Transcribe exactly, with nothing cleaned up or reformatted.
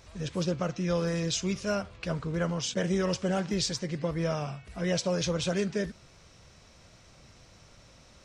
Después del partido de Suiza, que aunque hubiéramos perdido los penaltis, este equipo había, había estado de sobresaliente.